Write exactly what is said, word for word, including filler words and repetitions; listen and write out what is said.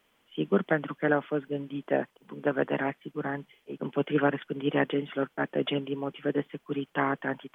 Sigur, pentru că ele au fost gândite din punct de vedere a siguranței împotriva răspândirii agenților patogeni din motive de securitate,